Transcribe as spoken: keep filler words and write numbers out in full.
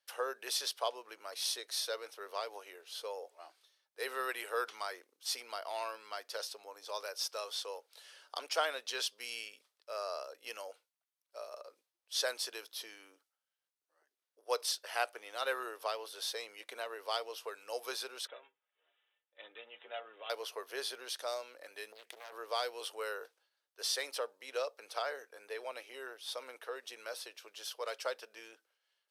heard, this is probably my sixth, seventh revival here. So wow. They've already heard my, seen my arm, my testimonies, all that stuff. So I'm trying to just be, uh, you know, uh, sensitive to what's happening. Not every revival is the same. You can have revivals where no visitors come, and then you can have revivals where visitors come, and then you can have revivals where the saints are beat up and tired, and they want to hear some encouraging message, which is what I tried to do